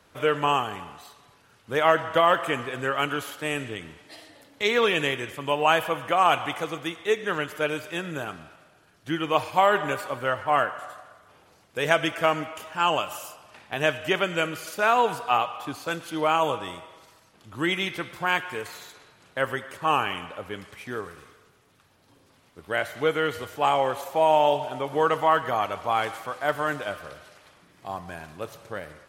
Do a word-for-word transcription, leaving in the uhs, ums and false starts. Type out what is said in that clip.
their minds. They are darkened in their understanding, alienated from the life of God because of the ignorance that is in them, due to the hardness of their hearts. They have become callous and have given themselves up to sensuality, greedy to practice every kind of impurity. The grass withers, the flowers fall, and the word of our God abides forever and ever. Amen. Let's pray.